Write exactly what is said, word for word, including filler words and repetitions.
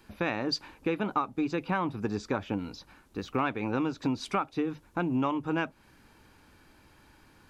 Affairs gave an upbeat account of the discussions, describing them as constructive and non-benevolent.